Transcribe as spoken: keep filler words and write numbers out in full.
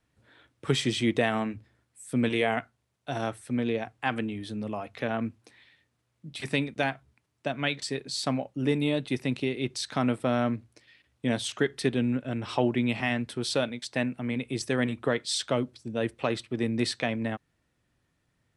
pushes you down familiar uh, familiar avenues and the like. Um, do you think that that makes it somewhat linear? Do you think it, it's kind of um, you know, scripted and, and holding your hand to a certain extent? I mean, is there any great scope that they've placed within this game now?